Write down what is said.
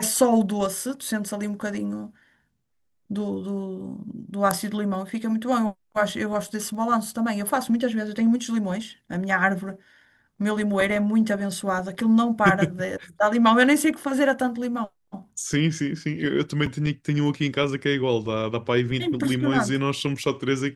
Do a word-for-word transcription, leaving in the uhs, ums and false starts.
só o doce, tu sentes ali um bocadinho do, do, do ácido do limão e fica muito bom. Eu acho, eu gosto desse balanço também. Eu faço muitas vezes, eu tenho muitos limões, a minha árvore, o meu limoeiro é muito abençoado, aquilo não para de de dar limão. Eu nem sei o que fazer a tanto limão. Sim, sim, sim. Eu, eu também tenho, tenho um aqui em casa que é igual, dá, dá para aí É vinte limões e impressionante. nós somos só três aqui.